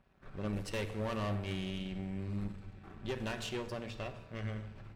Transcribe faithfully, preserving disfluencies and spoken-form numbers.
But I'm going to take one on the... You have nine shields on your stuff? Mm-hmm.